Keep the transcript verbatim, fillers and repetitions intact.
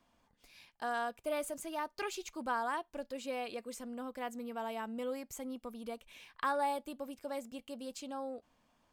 které jsem se já trošičku bála, protože, jak už jsem mnohokrát zmiňovala, já miluji psaní povídek, ale ty povídkové sbírky většinou